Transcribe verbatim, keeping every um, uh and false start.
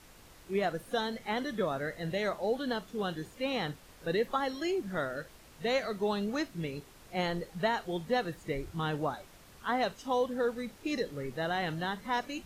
We have a son and a daughter, and they are old enough to understand, but if I leave her, they are going with me, and that will devastate my wife. I have told her repeatedly that I am not happy